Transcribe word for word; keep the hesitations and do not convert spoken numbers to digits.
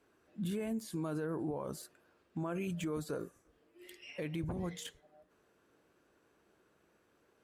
Jane's mother was Marie Jozel, a debauched